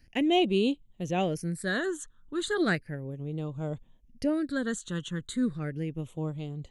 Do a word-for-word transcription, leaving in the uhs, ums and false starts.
And maybe, as Allison says, we shall like her when we know her. Don't let us judge her too hardly beforehand.